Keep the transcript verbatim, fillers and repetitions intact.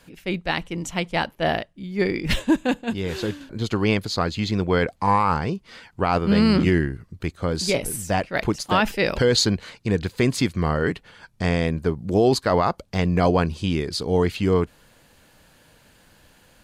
feedback and take out the you. Yeah, so just to re-emphasise, using the word I rather than mm. you, because yes, that correct. puts that I feel. person in a defensive mode and the walls go up and no one hears. Or if you're